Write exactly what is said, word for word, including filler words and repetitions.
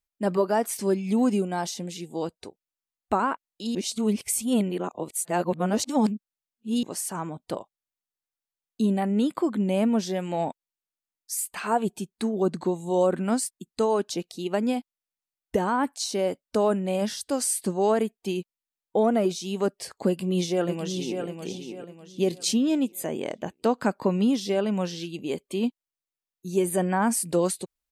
na bogatstvo ljudi u našem životu, pa i šljulj ksijenila ovcega gonošdvon. I samo to. I na nikog ne možemo staviti tu odgovornost i to očekivanje da će to nešto stvoriti onaj život kojeg mi želimo živjeti. Jer činjenica je da to kako mi želimo živjeti je za nas dostupno.